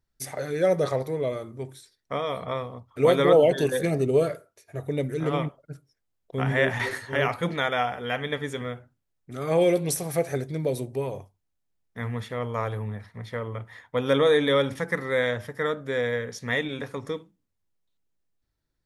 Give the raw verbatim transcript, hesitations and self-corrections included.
يصح- ياخدك على طول على البوكس. اه اه الواد ولا ده لو الواد. عطر فينا دلوقتي احنا كنا بنقل منه. اه كنا هي... هيعاقبنا على اللي عملنا فيه زمان. اه هو الواد مصطفى فتحي الاتنين بقى ظباط. آه، ما شاء الله عليهم يا اخي، ما شاء الله. ولا الواد اللي هو فاكر، فاكر الواد اسماعيل اللي دخل طب.